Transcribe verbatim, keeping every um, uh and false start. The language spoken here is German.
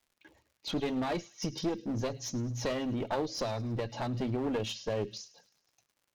Zu den meist zitierten Sätzen zählen die Aussagen der Tante Jolesch selbst.